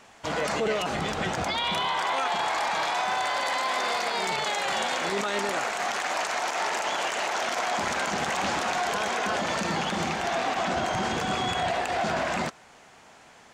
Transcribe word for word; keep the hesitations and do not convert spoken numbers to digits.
これはにまいめだ。